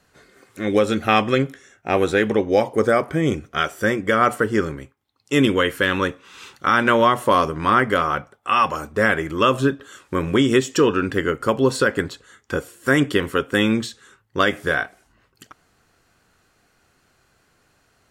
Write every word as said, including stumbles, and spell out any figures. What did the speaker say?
I wasn't hobbling. I was able to walk without pain. I thank God for healing me. Anyway, family, I know our Father, my God, Abba, Daddy, loves it when we, his children, take a couple of seconds to thank him for things like that.